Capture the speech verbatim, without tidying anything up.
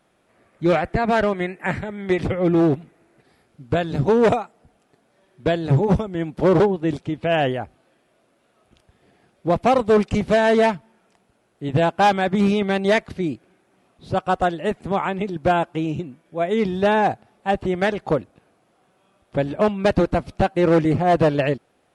يعتبر من أهم العلوم، بل هو بل هو من فروض الكفاية. وفرض الكفاية إذا قام به من يكفي سقط الإثم عن الباقين، وإلا أثم الكل. فالأمة تفتقر لهذا العلم.